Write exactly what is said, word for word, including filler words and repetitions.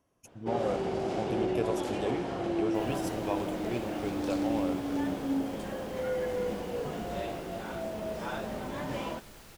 justement euh, en deux mille quatorze qu'il y a eu. Et aujourd'hui, c'est ce qu'on va retrouver donc euh, notamment euh,